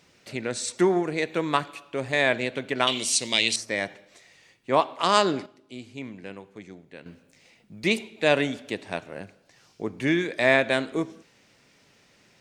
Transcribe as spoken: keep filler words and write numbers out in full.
till storhet och makt och härlighet och glans och majestät. Ja, allt i himlen och på jorden. Ditt är riket, Herre, och du är den upp